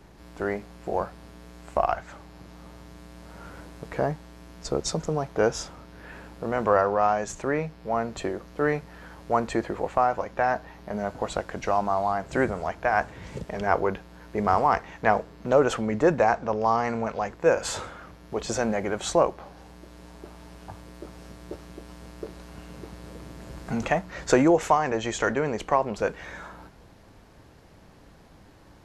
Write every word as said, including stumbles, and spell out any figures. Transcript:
three, four, five. Okay, so it's something like this. Remember, I rise three, one, two, three, one, two, three, four, five, like that, and then of course I could draw my line through them like that, and that would be my line. Now notice when we did that, the line went like this, which is a negative slope. Okay, so you will find as you start doing these problems that